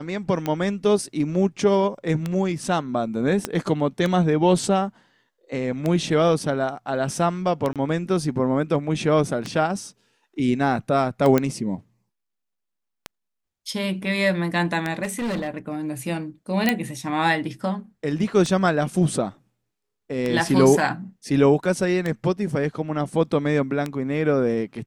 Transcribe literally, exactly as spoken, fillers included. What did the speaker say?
también por momentos y mucho es muy samba, ¿entendés? Es como temas de bossa eh, muy llevados a la, a la samba por momentos y por momentos muy llevados al jazz. Y nada, está, está buenísimo. Che, qué bien, me encanta. Me re sirve la recomendación. ¿Cómo era que se llamaba el disco? El disco se llama La Fusa. Eh, La si lo, Fusa. si lo buscas ahí en Spotify es como una foto medio en blanco y negro de que